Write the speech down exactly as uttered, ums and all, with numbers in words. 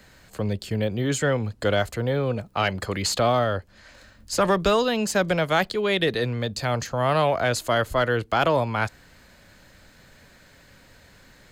From the Q net Newsroom, good afternoon. I'm Cody Starr. Several buildings have been evacuated in Midtown Toronto as firefighters battle a mass